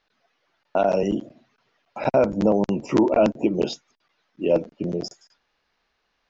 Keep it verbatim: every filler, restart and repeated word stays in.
I have known true alchemists, the alchemists.